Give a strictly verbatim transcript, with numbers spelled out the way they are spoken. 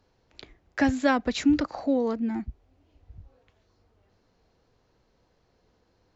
коза почему так холодно